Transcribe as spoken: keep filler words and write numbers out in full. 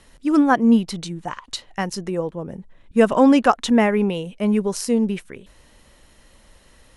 "You will not need to do that," answered the old woman. "You have only got to marry me, and you will soon be free."